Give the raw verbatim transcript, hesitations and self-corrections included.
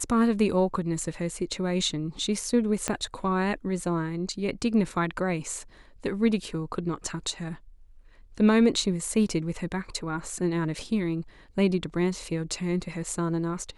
spite of the awkwardness of her situation, she stood with such quiet, resigned, yet dignified grace that ridicule could not touch her. The moment she was seated with her back to us and out of hearing, Lady de Brantefield turned to her son and asked,